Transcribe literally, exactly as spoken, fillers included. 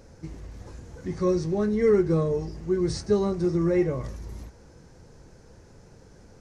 Because one year ago, we were still under the radar.